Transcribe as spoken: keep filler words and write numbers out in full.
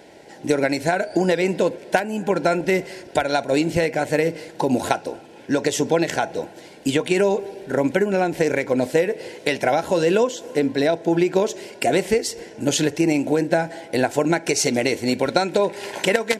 de organizar un evento tan importante para la provincia de Cáceres como Jato, lo que supone Jato. Y yo quiero romper una lanza y reconocer el trabajo de los empleados públicos que a veces no se les tiene en cuenta en la forma que se merecen. Y, por tanto, creo que